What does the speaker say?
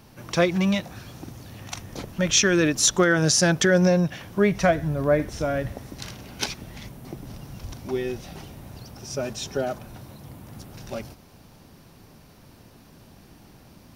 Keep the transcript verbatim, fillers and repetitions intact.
tightening it. Make sure that it's square in the center, and then retighten the right side with the side strap like